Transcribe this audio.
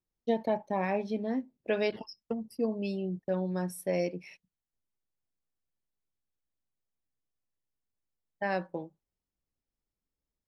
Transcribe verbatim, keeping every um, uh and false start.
Já tá tarde, né? Aproveitar pra um filminho, então, uma série. Tá bom.